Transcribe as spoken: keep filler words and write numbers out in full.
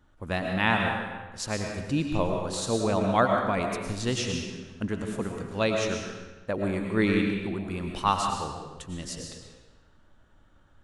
For that matter, the site of the depot was so well marked by its position under the foot of the glacier that we agreed it would be impossible to miss it.